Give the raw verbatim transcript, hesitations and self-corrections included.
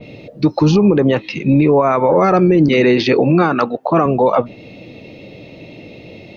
Dukuzumuremyi ati “Ntiwaba waramenyereje umwana gukora ngo abyumve.